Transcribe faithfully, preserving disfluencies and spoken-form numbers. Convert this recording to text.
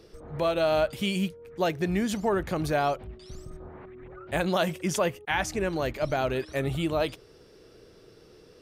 But uh, he, he like the news reporter comes out and like is like asking him like about it, and he like